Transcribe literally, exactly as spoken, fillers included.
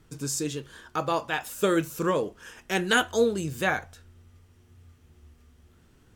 decision about that third throw. And not only that,